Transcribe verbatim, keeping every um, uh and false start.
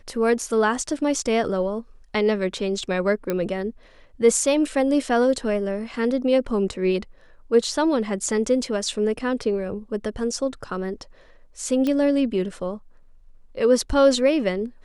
Towards the last of my stay at Lowell, I never changed my workroom again. This same friendly fellow toiler handed me a poem to read, which someone had sent in to us from the counting room with the penciled comment, "Singularly beautiful." It was Poe's Raven,